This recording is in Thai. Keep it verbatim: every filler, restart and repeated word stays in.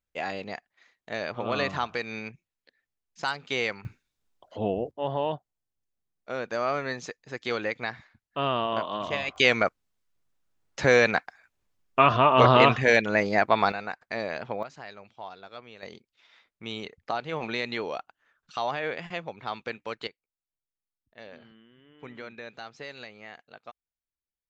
เอ ไอ เนี่ยเออผอ่มก็เลยทำาเป็นสร้างเกมโหโอ้โหเออแต่ว่ามันเป็นสสเกลเล็กนะอ่าแบบแค่อ่าอ่าเกมแบบเทิร์นอะอ่าฮะกด อ่าฮะ enter อะไรเงี้ยประมาณนั้นอะเออผมก็ใส่ลงพอร์ตแล้วก็มีอะไรอีกมีตอนที่ผมเรียนอยู่อะเขาให้ให้ผมทำเป็นโปรเจกต์เอออืหุ่นยนต์เดิมนตามเส้นอะไรเงี้ยแล้วก็